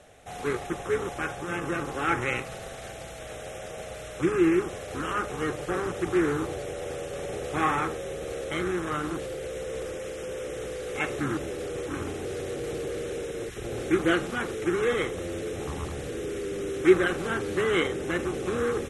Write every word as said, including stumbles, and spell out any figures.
Reciprocal partners of Godhead. He is not responsible for anyone's activity. He does not create. He does not say that you